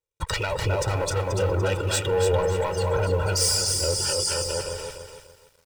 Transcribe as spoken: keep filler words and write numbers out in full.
Cloud Cloud Time of the record store.